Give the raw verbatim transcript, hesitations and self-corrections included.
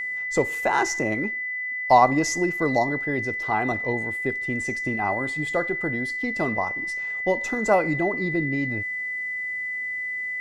So fasting, obviously for longer periods of time, like over fifteen, sixteen hours, you start to produce ketone bodies. Well, it turns out you don't even need